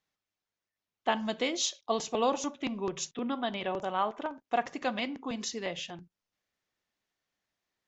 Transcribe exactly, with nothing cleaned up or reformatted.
Tanmateix, els valors obtinguts d'una manera o de l'altra pràcticament coincideixen.